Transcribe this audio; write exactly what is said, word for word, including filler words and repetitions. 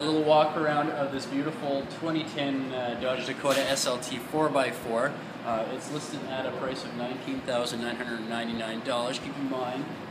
A little walk around of this beautiful twenty ten uh, Dodge Dakota S L T four by four. Uh, it's listed at a price of nineteen thousand nine hundred ninety-nine dollars. Keep in mind